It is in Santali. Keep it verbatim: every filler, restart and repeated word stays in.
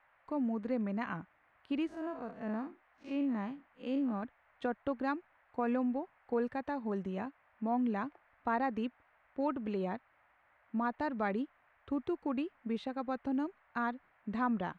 ᱠᱚ ᱢᱩᱫᱽᱨᱮ ᱢᱮᱱᱟᱜᱼᱟ ᱠᱤᱨᱤᱥᱚᱞᱯᱚᱛᱛᱚᱱᱚᱢ, ᱪᱮᱱᱱᱟᱭ, ᱮᱭᱦᱚᱨ, ᱪᱚᱴᱴᱚᱜᱨᱟᱢ, ᱠᱚᱞᱚᱢᱵᱳ, ᱠᱳᱞᱠᱟᱛᱟ ᱦᱚᱞᱫᱤয়া, ᱢᱚᱝᱞᱟ, ᱯᱟᱨᱟᱫᱤᱯ, ᱯᱳᱨᱴ ᱵᱞᱮᱭᱟᱨ, ᱢᱟᱛᱟᱨᱵᱟᱲᱤ, ᱛᱷᱩᱛᱷᱩᱠᱩᱰᱤ, ᱵᱤᱥᱟᱠᱷᱟᱯᱚᱛᱛᱚᱱᱚᱢ ᱟᱨ ᱫᱷᱟᱢᱨᱟ ᱾